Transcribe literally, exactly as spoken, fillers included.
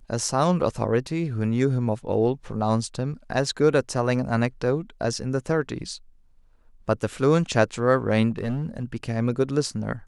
A sound authority who knew him of old pronounced him as good at telling an anecdote as in the thirties. But the fluent chatterer reined in and became a good listener.